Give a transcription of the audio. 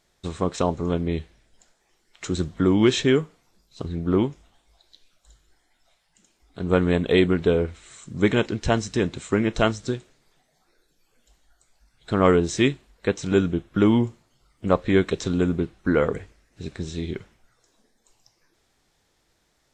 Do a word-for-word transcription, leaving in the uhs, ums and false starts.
So for example, when we choose a bluish here, something blue, and when we enable the vignette intensity and the fring intensity, you can already see it gets a little bit blue, and up here it gets a little bit blurry, as you can see here.